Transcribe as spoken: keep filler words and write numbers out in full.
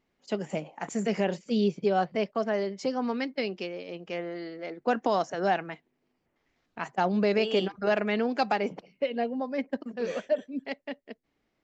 yo qué sé, haces ejercicio, haces cosas, llega un momento en que, en que el, el cuerpo se duerme. Hasta un bebé sí. que no duerme nunca parece, en algún momento se duerme.